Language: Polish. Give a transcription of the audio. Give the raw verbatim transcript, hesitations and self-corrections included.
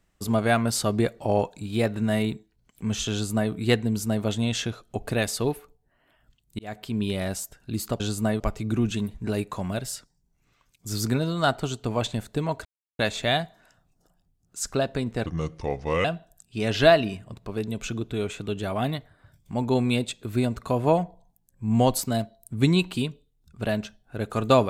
Rozmawiamy sobie o jednej, myślę, że z naj, jednym z najważniejszych okresów, jakim jest listopad, że znajopatii grudzień dla e-commerce. Ze względu na to, że to właśnie w tym okresie sklepy internetowe, jeżeli odpowiednio przygotują się do działań, mogą mieć wyjątkowo mocne wyniki, wręcz rekordowe.